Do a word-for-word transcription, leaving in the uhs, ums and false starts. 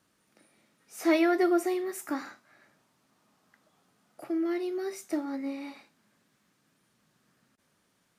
さようでございますか。困りましたわね。